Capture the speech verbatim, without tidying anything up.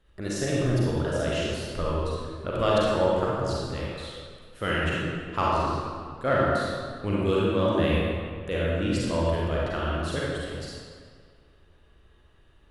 And the same principle, as I should suppose, applies to all composite things. Furniture, houses, gardens, when good and well made, they are least altered by time and circumstances.